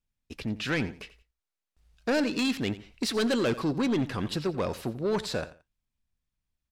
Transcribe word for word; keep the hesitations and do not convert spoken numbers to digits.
He can drink. Early evening is when the local women come to the well for water.